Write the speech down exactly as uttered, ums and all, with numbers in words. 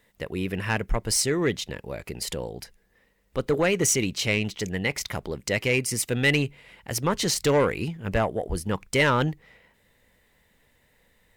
that we even had a proper sewerage network installed. But the way the city changed in the next couple of decades is for many as much a story about what was knocked down